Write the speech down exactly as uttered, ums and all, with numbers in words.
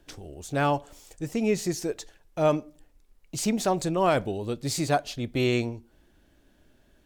tools. Now, the thing is, is that um, it seems undeniable that this is actually being